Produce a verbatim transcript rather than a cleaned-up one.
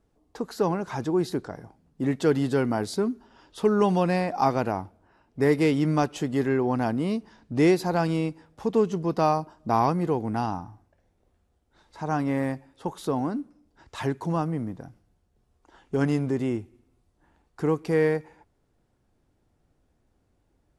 특성을 가지고 있을까요? 일 절, 이 절 말씀, 솔로몬의 아가라, 내게 입맞추기를 원하니 내 사랑이 포도주보다 나음이로구나. 사랑의 속성은 달콤함입니다. 연인들이 그렇게